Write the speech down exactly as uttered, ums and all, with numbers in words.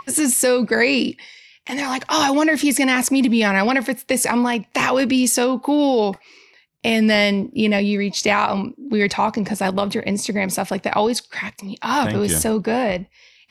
this is so great. And they're like, oh, I wonder if he's going to ask me to be on. I wonder if it's this. I'm like, that would be so cool. And then, you know, you reached out and we were talking because I loved your Instagram stuff. Like that always cracked me up. Thank it was you. so good.